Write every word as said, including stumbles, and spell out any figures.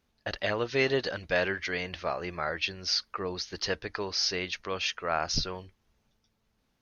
At elevated and better drained valley margins grows the typical sagebrush grass zone.